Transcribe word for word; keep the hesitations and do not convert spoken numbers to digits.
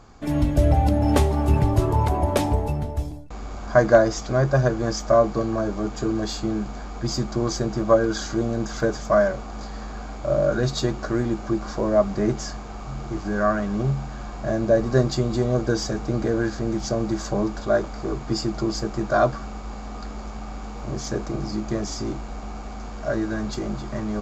Hi guys, tonight I have installed on my virtual machine P C Tools Antivirus Ring and Threadfire. Uh, let's check really quick for updates, if there are any. And I didn't change any of the settings, everything is on default, like uh, P C Tools set it up. In settings you can see I didn't change any of